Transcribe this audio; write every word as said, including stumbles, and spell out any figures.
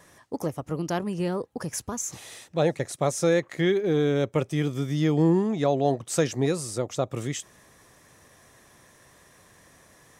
O que leva a perguntar, Miguel, o que é que se passa? Bem, o que é que se passa é que a partir de dia um e ao longo de seis meses, é o que está previsto,